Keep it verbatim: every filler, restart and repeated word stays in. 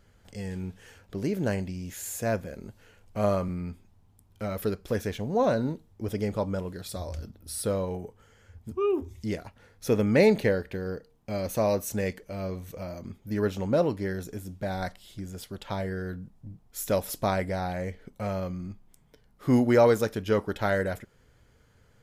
in, I believe, ninety-seven um, uh, for the PlayStation one with a game called Metal Gear Solid. So, Woo. yeah. So the main character, uh, Solid Snake of um, the original Metal Gears, is back. He's this retired stealth spy guy um, who we always like to joke retired after